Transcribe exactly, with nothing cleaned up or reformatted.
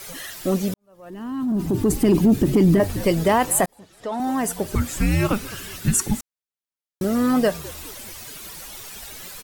On dit, bon, bah voilà, on propose tel groupe, telle date ou telle date, ça coûte tant, est-ce qu'on peut le faire? Est-ce qu'on fait le monde?